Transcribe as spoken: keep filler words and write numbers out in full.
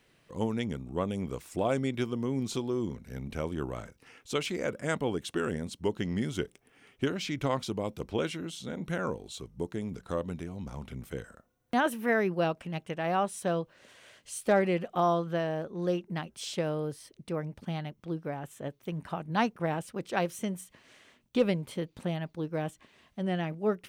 owning and running the Fly Me to the Moon Saloon in Telluride, so she had ample experience booking music. Here she talks about the pleasures and perils of booking the Carbondale Mountain Fair. I was very well connected. I also started all the late night shows during Planet Bluegrass, a thing called Nightgrass, which I've since given to Planet Bluegrass. And then I worked